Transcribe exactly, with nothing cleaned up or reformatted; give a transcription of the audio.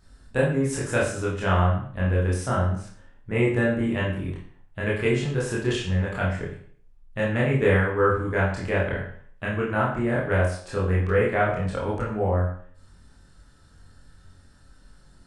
Then these successes of John and of his sons made them be envied, and occasioned a sedition in the country. And many there were who got together, and would not be at rest till they brake out into open war,